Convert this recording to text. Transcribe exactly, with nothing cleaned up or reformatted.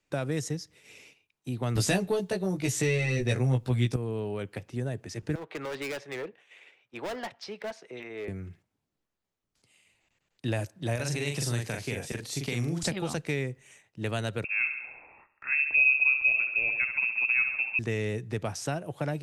veces. Y cuando se dan cuenta como que se derrumba un poquito el castillo de naipes. Esperemos que no llegue a ese nivel. Igual las chicas, eh, la, la gracia que tienen es que son extranjeras, ¿cierto? Así que hay muchas cosas que le van a perder de, de pasar. Ojalá que